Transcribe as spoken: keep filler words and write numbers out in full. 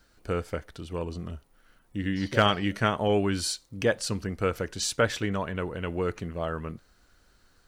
perfect as well, isn't there? You you yeah. can't you can't always get something perfect, especially not in a in a work environment.